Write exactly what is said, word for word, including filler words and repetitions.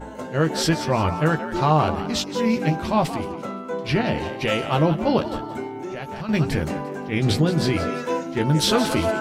Eric Citron, Eric Todd, History and Coffee, Jay, Jay Otto Bullitt, Jack Huntington, James Lindsay, Jim and Sophie,